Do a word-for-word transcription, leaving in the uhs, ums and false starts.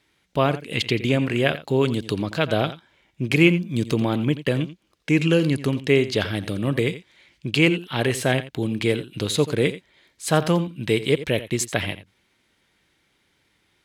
Park stadium ᱨᱮᱭᱟᱜ ᱠᱚ ᱧᱩᱛᱩᱢ ᱟᱠᱟᱫᱟ ᱜᱨᱤᱱ ᱧᱩᱛᱩᱢᱟᱱ ᱢᱤᱫᱴᱟᱝ ᱛᱤᱨᱞᱟᱹ ᱧᱩᱛᱩᱢᱛᱮ ᱡᱟᱦᱟᱸᱭ ᱫᱚ ᱱᱚᱰᱮ ᱜᱮᱞ ᱟᱨᱮᱥᱟᱭ ᱯᱩᱱ ᱜᱮᱞ ᱫᱚᱥᱚᱠ ᱨᱮ ᱥᱟᱫᱚᱢ ᱫᱮᱡ ᱮ ᱯᱨᱮᱠᱴᱤᱥ ᱛᱟᱦᱮᱸᱫ ᱾